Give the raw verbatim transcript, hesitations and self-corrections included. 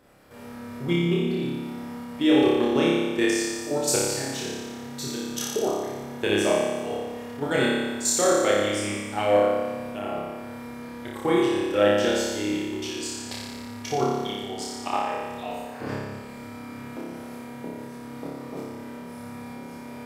We need to be able to relate this force of tension to the torque that is on the pull. We're going to start by using our uh, equation that I just gave, which is torque equals I alpha.